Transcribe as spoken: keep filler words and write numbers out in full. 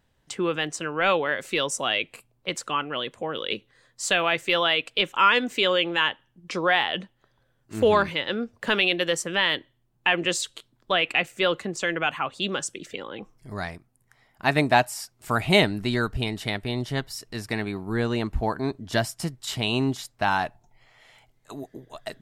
two events in a row where it feels like it's gone really poorly. So I feel like if I'm feeling that dread for mm-hmm. him coming into this event, I'm just like, I feel concerned about how he must be feeling. Right. I think that's, for him, the European Championships is going to be really important just to change that.